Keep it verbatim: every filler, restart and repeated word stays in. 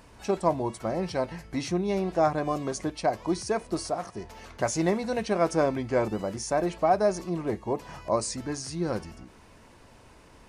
چون تا مطمئن شن پیشونی این قهرمان مثل چکش سفت و سخته. کسی نمیدونه چقدر تمرین کرده ولی سرش بعد از این رکورد آسیب زیادی دید.